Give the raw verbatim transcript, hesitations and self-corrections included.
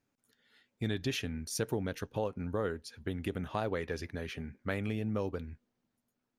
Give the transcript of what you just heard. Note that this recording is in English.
In addition, several metropolitan roads have been given highway designation, mainly in Melbourne.